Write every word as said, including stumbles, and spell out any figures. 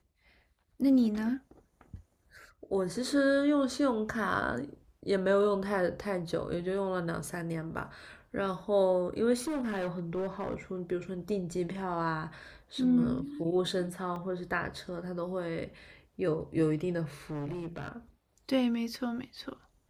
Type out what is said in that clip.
那你呢？我其实用信用卡也没有用太太久，也就用了两三年吧。然后因为信用卡有很多好处，比如说你订机票啊，什么嗯，服务升舱或者是打车，它都会有有一定的福利吧。对，没错没错。